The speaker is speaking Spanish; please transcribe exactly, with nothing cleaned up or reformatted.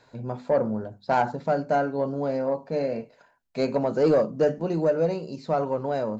misma fórmula. O sea, hace falta algo nuevo que, que, como te digo, Deadpool y Wolverine hizo algo nuevo.